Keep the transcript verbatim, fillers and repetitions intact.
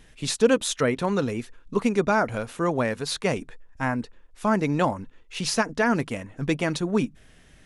She stood up straight on the leaf, looking about her for a way of escape, and, finding none, she sat down again and began to weep.